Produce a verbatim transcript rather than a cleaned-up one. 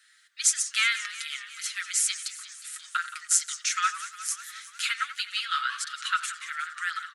Missus Gandhian, with her receptacle for unconsidered trifles, cannot be realised apart from her umbrella.